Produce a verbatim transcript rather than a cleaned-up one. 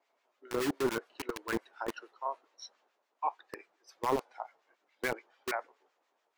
Low-molecular-weight hydrocarbons. Octane is volatile and very flammable.